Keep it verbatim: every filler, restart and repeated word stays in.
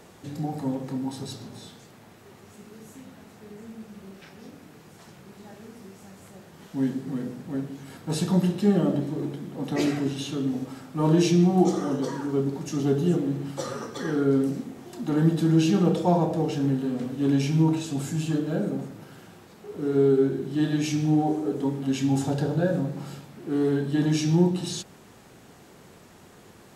Comment, comment ça se passe? Oui, oui, oui. C'est compliqué hein, de, en termes de positionnement. Alors les jumeaux, il y aurait beaucoup de choses à dire, mais euh, dans la mythologie, on a trois rapports gémellaires. Il y a les jumeaux qui sont fusionnels, euh, il y a les jumeaux, donc les jumeaux fraternels, euh, il y a les jumeaux qui sont